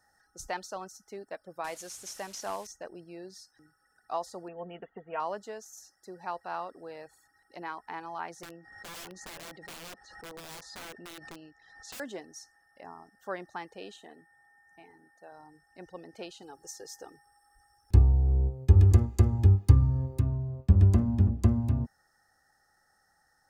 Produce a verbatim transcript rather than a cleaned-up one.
the Stem Cell Institute that provides us the stem cells that we use. Also, we will need the physiologists to help out with in analyzing the lungs that are developed. We will also need the surgeons uh, for implantation and um, implementation of the system.